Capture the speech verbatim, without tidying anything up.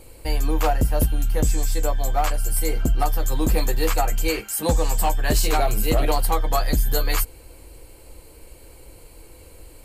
Ain't move out his house cause we kept shooting shit up on God, that's the shit. Not talking Luke King, but this got a kid. Smoking on top of that shit got me zip. We don't talk about X, dumb X.